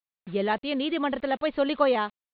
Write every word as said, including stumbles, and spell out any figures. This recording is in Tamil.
எல்லாத்தையும் நீதிமன்றத்துல போய் சொல்லிக்கோயா.